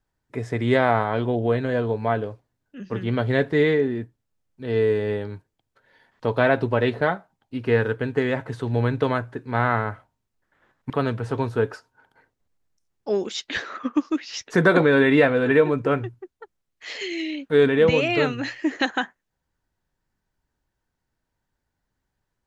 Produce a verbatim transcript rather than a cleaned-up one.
que sería algo bueno y algo malo. Porque Ujú. imagínate eh, tocar a tu pareja y que de repente veas que su momento más, te- más cuando empezó con su ex. Ush. Ush. Siento que me dolería, me dolería un montón. Me dolería un Damn. montón.